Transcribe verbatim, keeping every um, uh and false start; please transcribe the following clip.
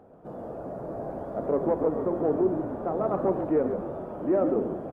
A trocou a posição com o Nunes, está lá na ponta esquerda. Leandro.